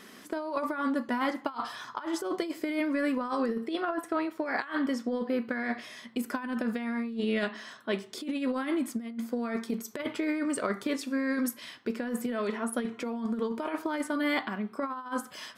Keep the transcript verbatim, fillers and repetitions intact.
though around the bed, but I just thought they fit in really well with the theme I was going for. And this wallpaper is kind of the very uh, like kiddie one. It's meant for kids' bedrooms or kids' rooms because, you know, it has like drawn little butterflies on it and grass,